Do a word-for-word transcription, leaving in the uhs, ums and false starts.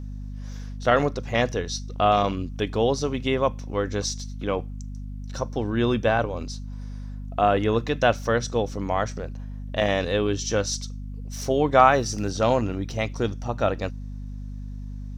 Starting with the Panthers, um, the goals that we gave up were just, you know, a couple really bad ones. Uh, you look at that first goal from Marchment, and it was just four guys in the zone, and we can't clear the puck out against.